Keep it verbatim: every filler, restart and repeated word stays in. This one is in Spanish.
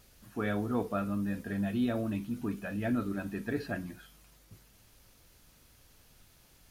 Fue a Europa, donde entrenaría a un equipo italiano durante tres años.